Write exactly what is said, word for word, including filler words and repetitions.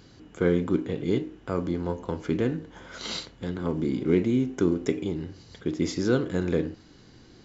very good at it I'll be more confident and I'll be ready to take in criticism and learn